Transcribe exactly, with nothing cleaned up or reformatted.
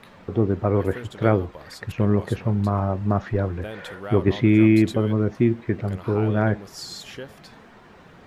de paro registrados, que son los que son más, más fiables. Lo que sí podemos decir que tanto una